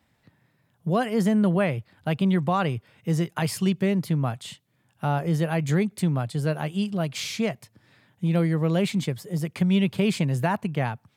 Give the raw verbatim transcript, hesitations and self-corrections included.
What is in the way? Like in your body, is it I sleep in too much? Uh, is it I drink too much? Is that I eat like shit? You know, your relationships, is it communication? Is that the gap?